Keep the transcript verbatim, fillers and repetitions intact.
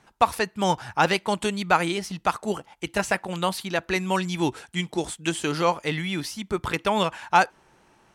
parfaitement avec Anthony Barrier. Si le parcours est à sa contenance, il a pleinement le niveau d'une course de ce genre et lui aussi peut prétendre à